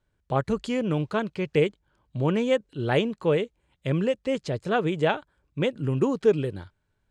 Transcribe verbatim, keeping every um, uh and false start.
ᱯᱟᱴᱷᱚᱠᱤᱭᱟᱹ ᱱᱚᱝᱠᱟᱱ ᱠᱮᱴᱮᱡ ᱢᱚᱱᱮᱭᱮᱫ ᱞᱟᱭᱤᱱ ᱠᱚᱭ ᱮᱢᱞᱮᱫ ᱛᱮ ᱪᱟᱪᱞᱟᱣᱤᱡ ᱟᱜ ᱢᱮᱫ ᱞᱩᱸᱰᱩ ᱩᱛᱟᱹᱨ ᱞᱮᱱᱟ ᱾